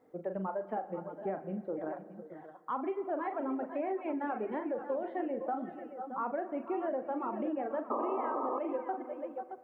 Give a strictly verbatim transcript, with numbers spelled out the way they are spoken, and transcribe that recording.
விட்டது மதச்சார்பின்மைக்கு அப்படின்னு சொல்றாரு. அப்படின்னு சொன்னா இப்ப நம்ம கேள்வி என்ன அப்படின்னா, இந்த சோசியலிசம் அப்புறம் செக்யூலரிசம் அப்படிங்கிறத புரியாம எப்ப